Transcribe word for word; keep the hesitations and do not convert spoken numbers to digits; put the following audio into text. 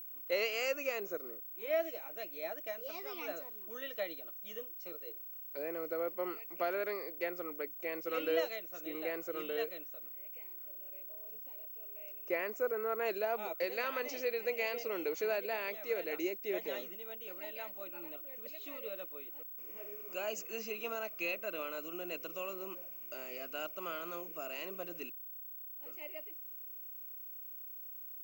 ഏത് ക്യാൻസറിന്? ഏത് അതെ ഏത് ക്യാൻസറിന് ഉള്ളിൽ കഴിക്കണം. ഇതും ചെറുതേനും അതെ. ഇപ്പം പലതരം ക്യാൻസർ ഉണ്ട്. ബ്ലഡ് ക്യാൻസർ ഉണ്ട്, സ്കിൻ ക്യാൻസർ ഉണ്ട്. ക്യാൻസർ എന്ന് പറഞ്ഞാൽ എല്ലാ എല്ലാ മനുഷ്യ ശരീരത്തിലും ക്യാൻസർ ഉണ്ട്. പക്ഷെ അതെല്ലാം ആക്റ്റീവ് അല്ല, ഡിആക്റ്റീവ് ആണ്. ഇതിനു വേണ്ടി എവിടെയെല്ലാം പോയിട്ടുണ്ട്, തൃശ്ശൂർ വരെ പോയിട്ടുണ്ട്. ഗായ്സ് ഇത് ശരിക്കും പറഞ്ഞാൽ കേട്ടറിവാണ്. അതുകൊണ്ട് തന്നെ എത്രത്തോളം ഇതും യഥാർത്ഥമാണെന്ന് നമുക്ക് പറയാനും പറ്റത്തില്ല.